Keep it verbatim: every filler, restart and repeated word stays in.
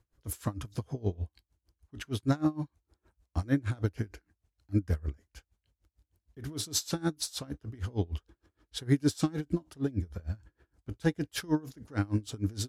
the front of the hall, which was now uninhabited and derelict. It was a sad sight to behold, so he decided not to linger there, but take a tour of the grounds and visit